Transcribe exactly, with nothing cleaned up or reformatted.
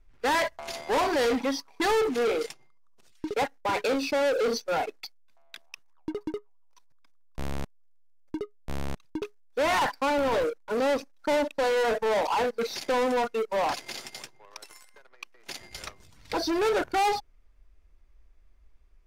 That woman just killed me! Yep, my intro is right. Yeah, finally! I'm the most pro player at all. I have the stone lucky block. That's another cross.